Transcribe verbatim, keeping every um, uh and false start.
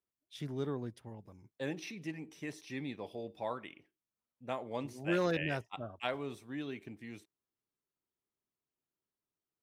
She literally twirled him. And then she didn't kiss Jimmy the whole party. Not once. Really messed up. I, I was really confused.